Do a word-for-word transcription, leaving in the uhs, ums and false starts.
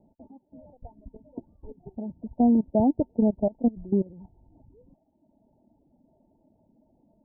Расписание танцев в кинотеатрах двери.